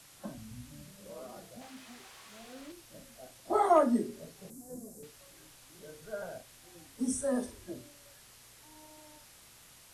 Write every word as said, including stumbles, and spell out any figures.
Where are you? He said,